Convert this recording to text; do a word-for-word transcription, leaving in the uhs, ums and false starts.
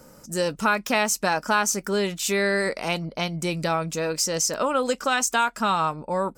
the podcast about classic literature and, and ding-dong jokes. Uh, so own a lit class dot com or